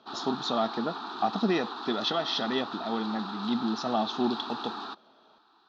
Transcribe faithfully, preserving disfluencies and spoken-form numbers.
عصفور بسرعه كده. اعتقد هي بتبقى شبه الشعريه في الاول، انك بتجيب لسان العصفور وتحطه